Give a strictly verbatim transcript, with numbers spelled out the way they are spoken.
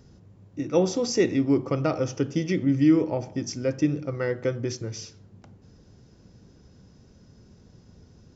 it also said it would conduct a strategic review of its Latin American business